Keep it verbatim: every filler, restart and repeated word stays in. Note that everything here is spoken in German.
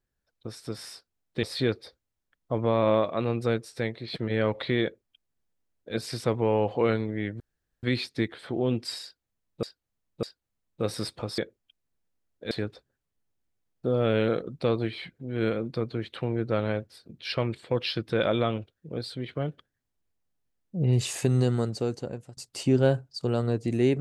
dass das passiert. Aber andererseits denke ich mir, ja, okay, es ist aber auch irgendwie wichtig für uns, dass, dass, dass es passiert. passiert. Äh, dadurch, wir, dadurch tun wir dann halt schon Fortschritte erlangen. Weißt du, wie ich meine? Ich finde, man sollte einfach die Tiere, solange die leben,